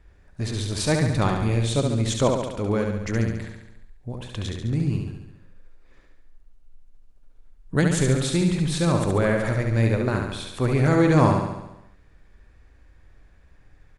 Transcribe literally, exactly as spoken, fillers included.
This is the second time he has suddenly stopped at the word drink. What does it mean? Renfield seemed himself aware of having made a lapse, for he hurried on.